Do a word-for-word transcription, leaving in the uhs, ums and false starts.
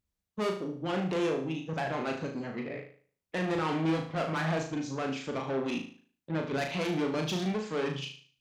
cook one day a week because I don't like cooking every day. And then I'll meal prep my husband's lunch for the whole week. And I'll be like, hey, your lunch is in the fridge.